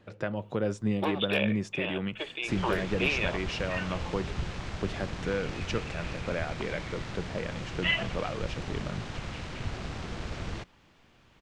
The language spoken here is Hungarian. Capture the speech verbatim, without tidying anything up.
értem, akkor ez lényegében egy minisztériumi szinten egy elismerése annak, hogy, hogy hát uh, csökkentek a reálbérek több, több helyen és több munkavállaló esetében.